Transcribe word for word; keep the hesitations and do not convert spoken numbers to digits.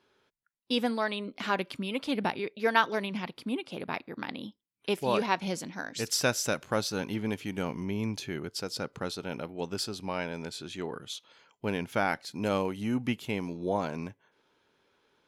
even learning how to communicate about your, you're not learning how to communicate about your money if well, you have his and hers. It sets that precedent, even if you don't mean to, it sets that precedent of, well, this is mine and this is yours. When in fact, no, you became one